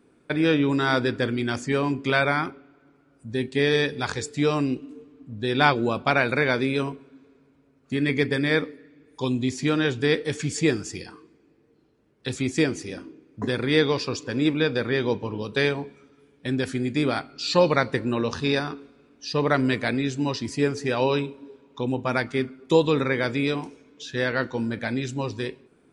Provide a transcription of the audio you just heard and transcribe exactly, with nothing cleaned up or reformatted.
Y una determinación clara de que la gestión del agua para el regadío tiene que tener condiciones de eficiencia, eficiencia de riego sostenible, de riego por goteo. En definitiva, sobra tecnología, sobran mecanismos y ciencia hoy como para que todo el regadío se haga con mecanismos de